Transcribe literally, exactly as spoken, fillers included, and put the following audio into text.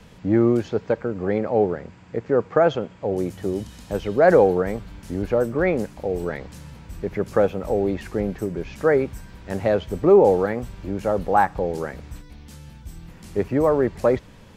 use the thicker green O-ring. If your present O E tube has a red O-ring, use our green O-ring. If your present O E screen tube is straight and has the blue O-ring, use our black O-ring. If you are replacing